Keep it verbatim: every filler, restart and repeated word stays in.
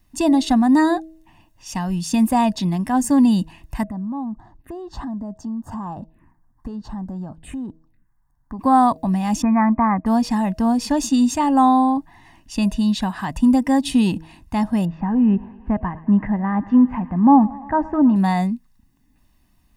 见了什么呢？小雨现在只能告诉你，他的梦非常的精彩，非常的有趣。不过我们要先让大耳朵、小耳朵休息一下咯，先听一首好听的歌曲，待会小雨再把尼可拉精彩的梦告诉你们。